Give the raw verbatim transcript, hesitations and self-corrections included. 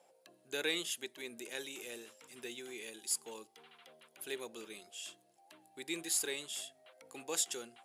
The range between the L E L and the U E L is called flammable range. Within this range, combustion